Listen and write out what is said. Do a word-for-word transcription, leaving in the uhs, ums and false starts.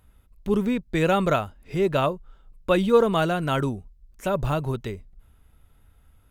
पूर्वी पेरांब्रा हे गाव 'पय्योरमाला नाडू' चा भाग होते.